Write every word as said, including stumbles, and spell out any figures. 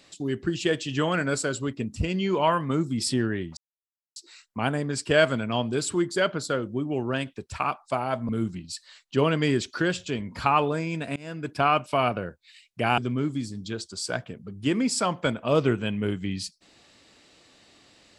We appreciate you joining us as we continue our movie series. My name is Kevin, and on this week's episode, we will rank the top five movies. Joining me is Christian, Colleen, and the Todd Father. Got the movies in just a second, but give me something other than movies.